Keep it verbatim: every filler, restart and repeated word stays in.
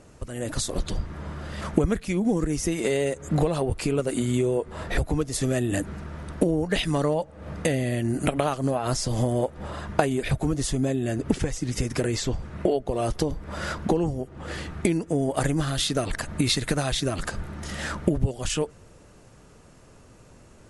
badan inay ka socoto waa markii ugu horeysay ee golaha wakiilada iyo xukuumadda Soomaaliland uu dhexmaro dhaqdhaqaaq noocaas oo ay xukuumadda Soomaaliland u facilitate garayso oo ogolaato goluhu in uu arrimaha shidaalka iyo shirkadaha shidaalka uu booqasho